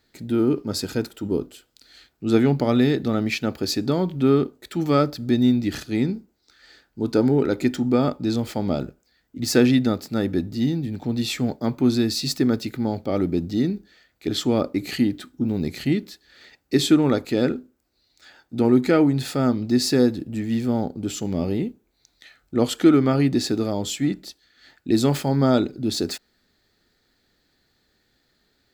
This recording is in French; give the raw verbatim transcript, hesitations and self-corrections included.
de Masechet Ktubot. Nous avions parlé dans la Mishnah précédente de Ktuvat Benin Dichrin, mot à mot la Ketouba des enfants mâles. Il s'agit d'un Tnaï Beddin, d'une condition imposée systématiquement par le Beddin, qu'elle soit écrite ou non écrite, et selon laquelle, dans le cas où une femme décède du vivant de son mari, lorsque le mari décédera ensuite, les enfants mâles de cette femme